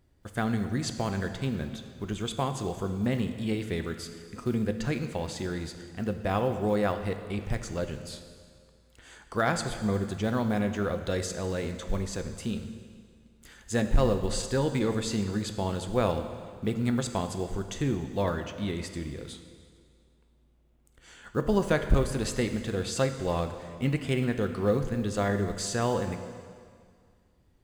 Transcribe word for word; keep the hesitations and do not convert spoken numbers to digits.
are founding Respawn Entertainment, which is responsible for many E A favorites, including the Titanfall series and the Battle Royale hit Apex Legends. Grass was promoted to general manager of DICE L A in twenty seventeen. Zampella will still be overseeing Respawn as well, making him responsible for two large E A studios. Ripple Effect posted a statement to their site blog indicating that their growth and desire to excel in the